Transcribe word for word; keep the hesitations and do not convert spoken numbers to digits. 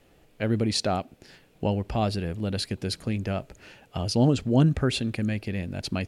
Everybody stop while we're positive. Let us get this cleaned up. Uh, as long as one person can make it in, that's my